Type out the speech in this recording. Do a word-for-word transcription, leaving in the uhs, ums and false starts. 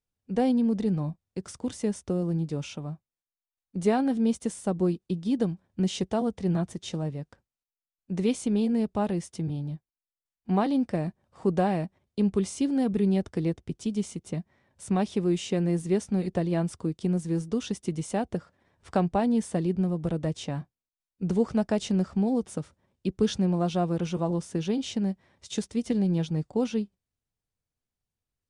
Да и не мудрено, экскурсия стоила недешево. Диана вместе с собой и гидом насчитала тринадцать человек. Две семейные пары из Тюмени. Маленькая, худая, импульсивная брюнетка лет пятидесяти, смахивающая на известную итальянскую кинозвезду шестидесятых в компании солидного бородача. Двух накачанных молодцев и пышной моложавой рыжеволосой женщины с чувствительной нежной кожей